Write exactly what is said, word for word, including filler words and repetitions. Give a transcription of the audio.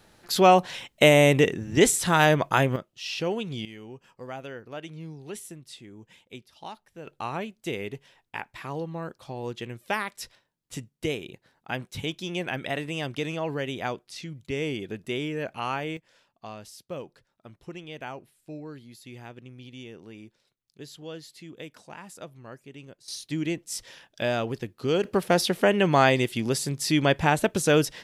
Maxwell, and this time I'm showing you, or rather letting you listen to, a talk that I did at Palomar College. And in fact, today I'm taking it, I'm editing, I'm getting it already out today, the day that I uh, spoke. I'm putting it out for you so you have it immediately. This was to a class of marketing students uh, with a good professor friend of mine. If you listen to my past episodes,